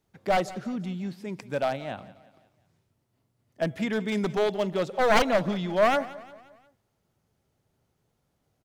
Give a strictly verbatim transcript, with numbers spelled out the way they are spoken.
Guys, who do you think that I am? And Peter, being the bold one, goes, oh, I know who you are.